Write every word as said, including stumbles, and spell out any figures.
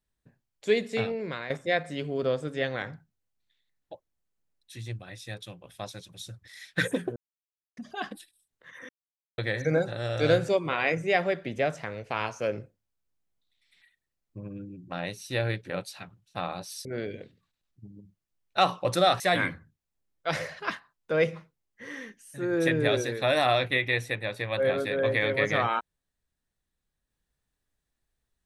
最啊，近马来西亚几乎都是这样啦。最近马来西亚做什么发生什么事？OK，只能只能呃，说马来西亚会比较常发生。嗯，马来西亚会比较常发生。是嗯，啊，我知道下雨，啊，对，千条线很是，好，OK OK，千条线万条线，OK 对对对，OK 不错 OK，啊。